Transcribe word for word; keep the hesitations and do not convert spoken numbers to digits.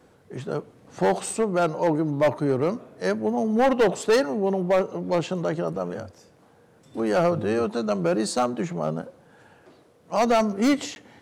İşte Fox'u ben o gün bakıyorum. E bunun Murdoch değil mi? Bunun başındaki adam ya. Bu Yahudi öteden beri İslam düşmanı. Adam hiç